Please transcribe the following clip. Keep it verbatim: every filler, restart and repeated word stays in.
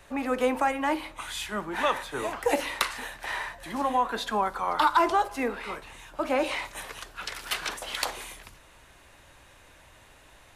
Me to a game Friday night? Oh, sure, we'd love to. Yeah. Good. Do you want to walk us to our car? I I'd love to. Good. Okay.